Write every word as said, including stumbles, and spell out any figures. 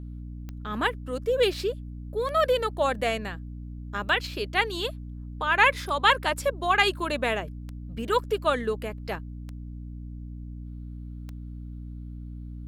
আমার প্রতিবেশী কোনোদিনও কর দেয় না, আবার সেটা নিয়ে পাড়ার সবার কাছে বড়াই করে বেড়ায়। বিরক্তিকর লোক একটা!